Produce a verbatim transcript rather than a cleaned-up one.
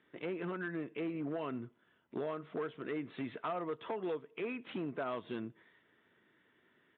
eight hundred eighty-one law enforcement agencies out of a total of eighteen thousand